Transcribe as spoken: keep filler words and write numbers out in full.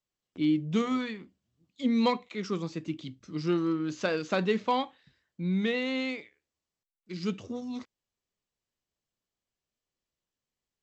et deux, il me manque quelque chose dans cette équipe. Je, ça, ça défend, mais je trouve